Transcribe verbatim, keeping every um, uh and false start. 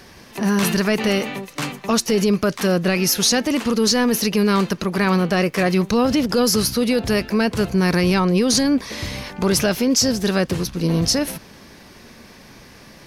Здравейте още един път, драги слушатели. Продължаваме с регионалната програма на Дарик Радио Пловдив. Гост в студиото е кметът на район Южен Борислав Инчев. Здравейте, господин Инчев.